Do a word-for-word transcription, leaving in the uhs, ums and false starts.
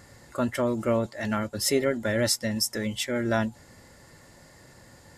control growth and are considered by residents to ensure land